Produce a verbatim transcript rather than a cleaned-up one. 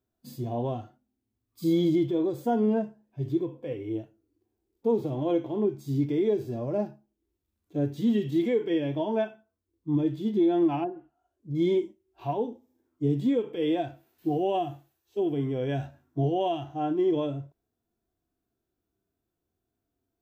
時候啊，自熱著個身咧係指個鼻啊。通常我哋講到自己嘅時候咧，就係指住自己嘅鼻嚟講嘅，唔係指住個眼、耳、口，而係指個鼻啊。我啊，蘇榮瑞啊，我啊啊呢個